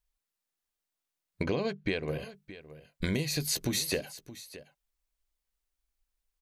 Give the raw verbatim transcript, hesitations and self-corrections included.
Глава первая. Месяц спустя.